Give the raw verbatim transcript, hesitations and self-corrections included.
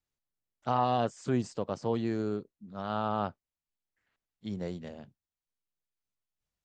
ああ、スイスとかそういう、ああ、いいね、いいね。